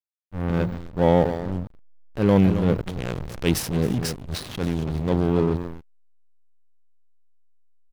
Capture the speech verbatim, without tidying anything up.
bo Elon, nie, SpaceX strzelił znowu